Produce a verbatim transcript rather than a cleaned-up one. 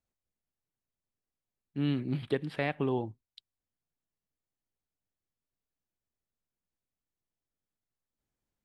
Ừ, chính xác luôn.